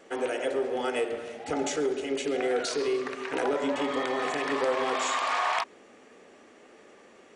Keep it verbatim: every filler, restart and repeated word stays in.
that I ever wanted come true, came true in New York City, and I love you people, and I want to thank you very much.